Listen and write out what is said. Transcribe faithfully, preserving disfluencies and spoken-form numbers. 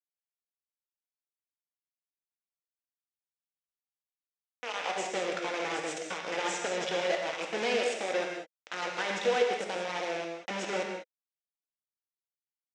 Obviously, in colonizing stuff, and I still enjoyed it. Like, for me, it's sort of, um, I enjoy it because I'm writing a new